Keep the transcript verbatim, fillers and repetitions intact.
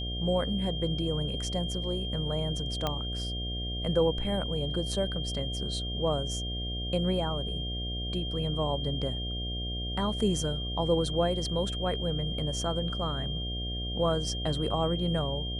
Morton had been dealing extensively in lands and stocks, and though apparently in good circumstances, was, in reality, deeply involved in debt. Althesa, although as white as most white women in a southern clime, was, as we already know,